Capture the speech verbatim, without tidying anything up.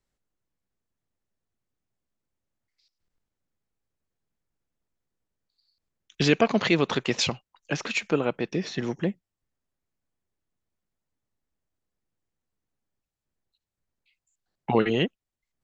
J'ai pas compris votre question. Est-ce que tu peux le répéter, s'il vous plaît? Oui.